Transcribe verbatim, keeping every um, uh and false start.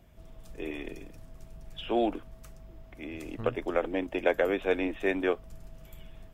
eh, sur, que, y particularmente la cabeza del incendio